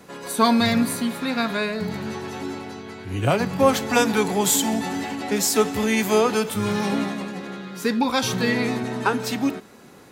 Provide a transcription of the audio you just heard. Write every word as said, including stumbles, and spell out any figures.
sans même siffler un verre. Il a les poches pleines de gros sous et se prive de tout. C'est pour acheter un petit bout de